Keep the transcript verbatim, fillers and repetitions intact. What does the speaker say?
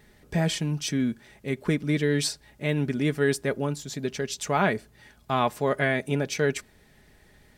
passion to equip leaders and believers that want to see the church thrive uh, for uh, in a church.